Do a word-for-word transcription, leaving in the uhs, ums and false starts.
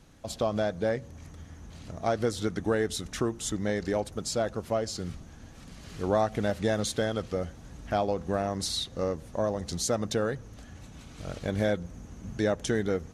On that day, I visited the graves of troops who made the ultimate sacrifice in Iraq and Afghanistan at the hallowed grounds of Arlington Cemetery, uh, and had the opportunity to